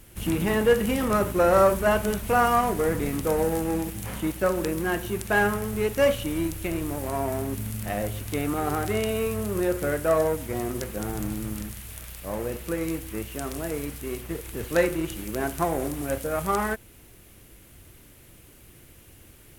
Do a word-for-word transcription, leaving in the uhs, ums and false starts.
She handed him a glove that was flowered in gold. She told him that she found it as she came along, as she came a-hunting with her dog and her gun. Oh, it pleased this young lady, this lady, she went home with her heart